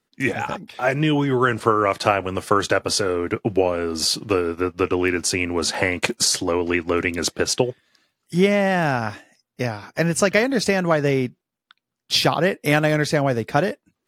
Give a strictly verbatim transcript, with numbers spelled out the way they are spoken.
Yeah, I, I knew we were in for a rough time when the first episode was the, the, the deleted scene was Hank slowly loading his pistol. Yeah, yeah. And it's like, I understand why they shot it and I understand why they cut it.